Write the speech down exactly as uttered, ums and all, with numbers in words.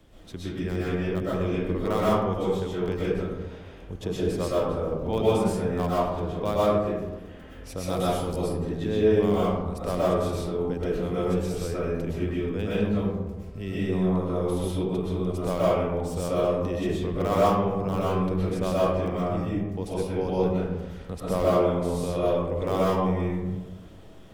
Če biti nějaký program, če biti učesat podnose na party, sa našao s D J-ima, nastavio se u petak na večer sa intervju eventom i onda u subotu nastavljamo sa D J programom, ranim utrnim satima i poslije podne nastavljamo sa programom i